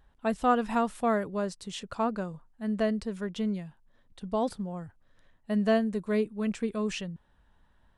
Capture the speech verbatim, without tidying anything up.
I thought of how far it was to Chicago, and then to Virginia, to Baltimore, and then the great wintry ocean.